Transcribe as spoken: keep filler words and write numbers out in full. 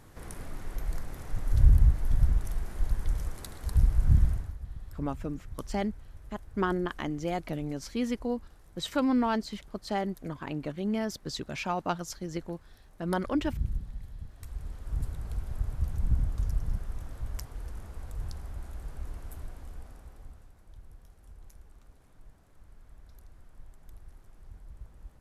Komma fünf Prozent hat man ein sehr geringes Risiko, bis fünfundneunzig Prozent noch ein geringes bis überschaubares Risiko. Wenn man unter